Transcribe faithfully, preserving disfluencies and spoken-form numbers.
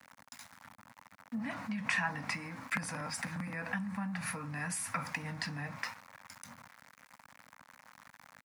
Net neutrality preserves the weird and wonderfulness of the Internet.